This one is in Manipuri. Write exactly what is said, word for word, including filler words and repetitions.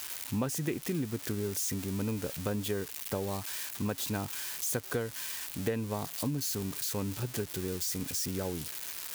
ꯃꯁꯤꯗ ꯏꯇꯤꯜꯂꯤꯕ ꯇꯨꯔꯦꯜꯁꯤꯡꯒꯤ ꯃꯅꯨꯡꯗ ꯕꯟꯖꯔ, ꯇꯋꯥ, ꯃꯆꯅꯥ, ꯁꯛꯀꯔ, ꯗꯦꯟꯋꯥ ꯑꯃꯁꯨꯡ ꯁꯣꯟꯚꯗ꯭ꯔ ꯇꯨꯔꯦꯜꯁꯤꯡ ꯑꯁꯤ ꯌꯥꯎꯏ꯫